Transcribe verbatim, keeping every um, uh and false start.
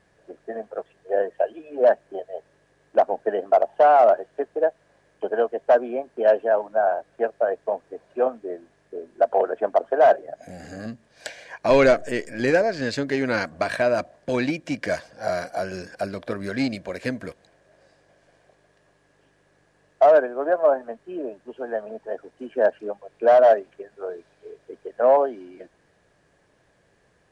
que estén en proximidad de salidas, quienes, las mujeres embarazadas, etcétera. Yo creo que está bien que haya una cierta descongestión de, de la población parcelaria. Uh-huh. Ahora, eh, ¿le da la sensación que hay una bajada política a, al, al doctor Violini, por ejemplo? A ver, el gobierno ha desmentido, incluso la ministra de Justicia ha sido muy clara diciendo de que, de que no, y el